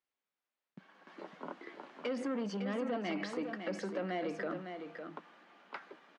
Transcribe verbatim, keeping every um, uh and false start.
És originari de Mèxic, a Sud-amèrica.